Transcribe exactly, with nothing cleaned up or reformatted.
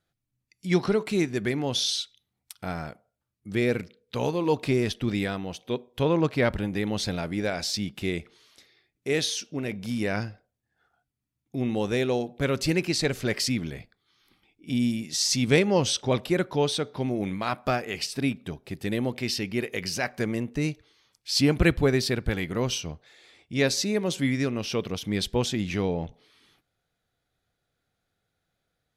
Yo creo que debemos uh, ver todo lo que estudiamos, to- todo lo que aprendemos en la vida, así que es una guía, un modelo, pero tiene que ser flexible. Y si vemos cualquier cosa como un mapa estricto que tenemos que seguir exactamente, siempre puede ser peligroso. Y así hemos vivido nosotros, mi esposa y yo.